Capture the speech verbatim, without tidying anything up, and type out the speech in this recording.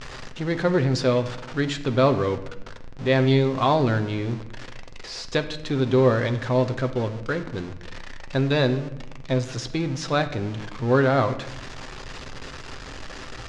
He recovered himself, reached the bell rope. Damn you, I'll learn you. Stepped to the door and called a couple of brakemen, and then, as the speed slackened, roared out,